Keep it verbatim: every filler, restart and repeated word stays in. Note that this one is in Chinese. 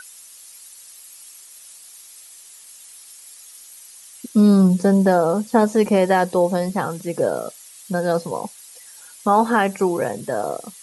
嗯，真的，下次可以再多分享这个那叫什么毛孩主人的